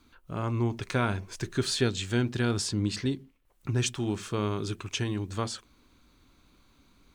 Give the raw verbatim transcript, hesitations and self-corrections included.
А, но така е. С такъв свят живеем, трябва да се мисли. Нещо в а, заключение от вас.